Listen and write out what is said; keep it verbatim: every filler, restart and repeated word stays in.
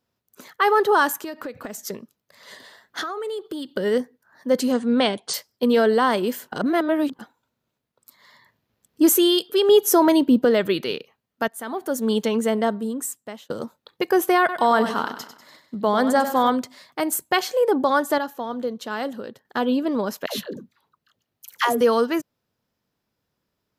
I want to ask you a quick question. How many people that you have met in your life are memory? You see, we meet so many people every day, but some of those meetings end up being special because they are all heart. Bonds are formed, and especially the bonds that are formed in childhood are even more special, as they always